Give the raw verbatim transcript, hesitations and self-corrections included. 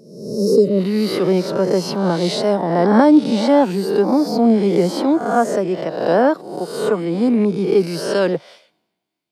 sur une exploitation maraîchère en Allemagne qui gère justement son irrigation grâce à des capteurs pour surveiller l'humidité du sol